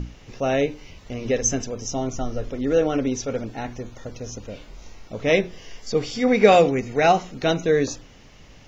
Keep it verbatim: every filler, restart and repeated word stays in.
play and get a sense of what the song sounds like, but you really want to be sort of an active participant. Okay? So here we go with Ralph Gunther's